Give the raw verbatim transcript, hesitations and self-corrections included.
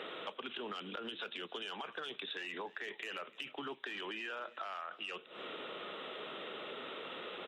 por el Tribunal Administrativo de Cundinamarca, en el que se dijo que el artículo que dio vida a, y a